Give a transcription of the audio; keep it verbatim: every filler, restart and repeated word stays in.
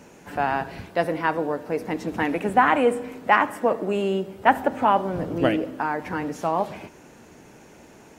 Uh, doesn't have a workplace pension plan, because that is that's what we that's the problem that we right. are trying to solve.